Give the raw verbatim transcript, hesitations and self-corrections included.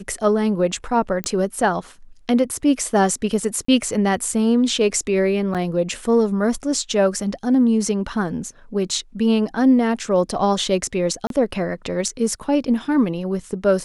speaks a language proper to itself, and it speaks thus because it speaks in that same Shakespearean language full of mirthless jokes and unamusing puns, which, being unnatural to all Shakespeare's other characters, is quite in harmony with the both